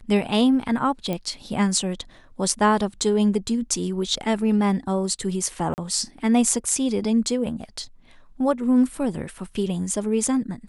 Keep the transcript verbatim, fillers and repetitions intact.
Their aim and object, he answered, was that of doing the duty which every man owes to his fellows, and they succeeded in doing it. What room further for feelings of resentment?